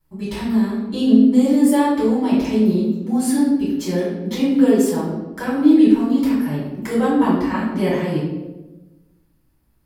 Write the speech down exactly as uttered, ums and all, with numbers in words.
बिथाङा इं नैरोजा द' मायथाइनि म'शन पिक्चार ड्रीमगार्ल्सआव गावनि बिफावनि थाखाय गोबां बान्था देरहायो।